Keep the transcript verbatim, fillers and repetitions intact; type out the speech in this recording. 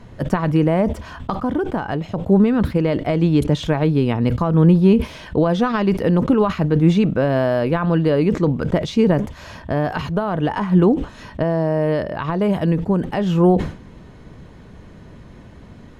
تعديلات أقرتها الحكومة من خلال آلية تشريعية يعني قانونية، وجعلت أنه كل واحد بده يجيب يعمل يطلب تأشيرة إحضار لأهله عليه أنه يكون أجره